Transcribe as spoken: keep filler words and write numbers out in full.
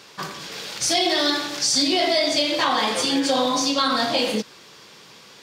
所以呢，十月份先到来金钟，希望呢佩子。